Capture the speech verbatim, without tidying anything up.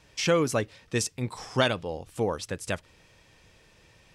shows like this incredible force that Steph